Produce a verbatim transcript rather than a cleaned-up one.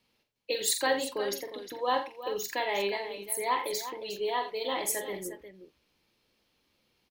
Euskadiko estatutuak euskara erabiltzea eskubidea dela esaten du.